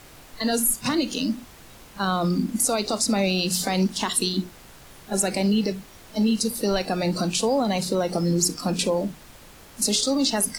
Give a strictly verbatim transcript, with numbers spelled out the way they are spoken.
And I was panicking. Um, so I talked to my friend Kathy. I was like, I need a, I need to feel like I'm in control, and I feel like I'm losing control. So she told me she has a